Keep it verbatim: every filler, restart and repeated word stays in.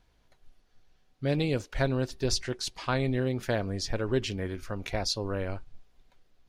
Many of Penrith district's pioneering families had originated from Castlereagh.